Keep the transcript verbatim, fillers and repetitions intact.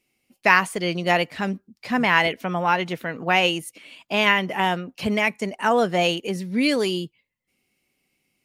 faceted, and you got to come come at it from a lot of different ways, and um, connect and elevate is really